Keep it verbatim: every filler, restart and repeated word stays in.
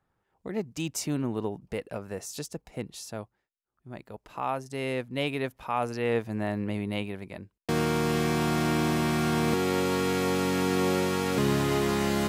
We're going to detune a little bit of this, just a pinch. So we might go positive, negative, positive, and then maybe negative again.